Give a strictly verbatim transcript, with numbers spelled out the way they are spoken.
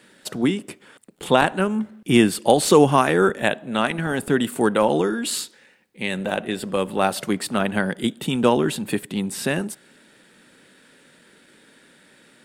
week. Platinum is also higher at nine hundred thirty-four dollars, and that is above last week's nine hundred eighteen dollars and fifteen cents.